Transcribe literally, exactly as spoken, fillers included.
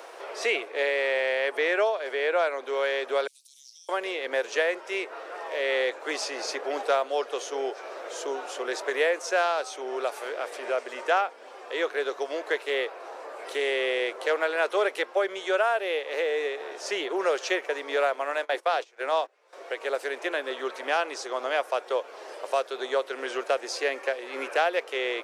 Sì, è vero, è vero, erano due, due allenatori giovani, emergenti, e qui si, si punta molto su, su, sull'esperienza, sull'affidabilità, e io credo comunque che, che, che è un allenatore che puoi migliorare, eh, sì, uno cerca di migliorare, ma non è mai facile, no? Perché la Fiorentina negli ultimi anni secondo me ha fatto, ha fatto degli ottimi risultati sia in, in Italia che